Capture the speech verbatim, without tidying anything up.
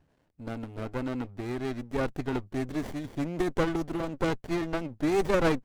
ನನ್ನ ಮಗನನ್ನು ಬೇರೆ ವಿದ್ಯಾರ್ಥಿಗಳು ಬೆದರಿಸಿ ಹಿಂದೆ ತಳ್ಳಿದ್ರು ಅಂತ ಕೇಳಿ ನಂಗೆ ಬೇಜಾರಾಯ್ತು.